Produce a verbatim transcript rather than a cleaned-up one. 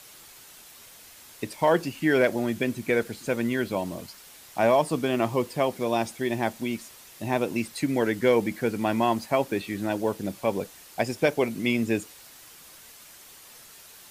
It's hard to hear that when we've been together for seven years almost. I've also been in a hotel for the last three and a half weeks and have at least two more to go because of my mom's health issues and I work in the public. I suspect what it means is